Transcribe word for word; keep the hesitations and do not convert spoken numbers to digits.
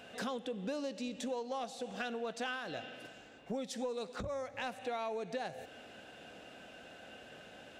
accountability to Allah subhanahu wa ta'ala, which will occur after our death.